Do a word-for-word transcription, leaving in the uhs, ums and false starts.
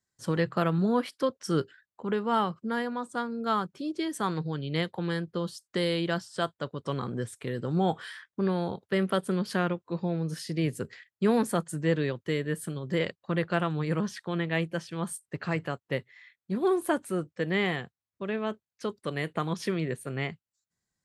それからもう一つ、これは船山さんが ティージェー さんの方にね、コメントしていらっしゃったことなんですけれども、この弁髪のシャーロック・ホームズシリーズ、よんさつ出る予定ですので、これからもよろしくお願いいたしますって書いてあって、よんさつってね、これはちょっとね、楽しみですね。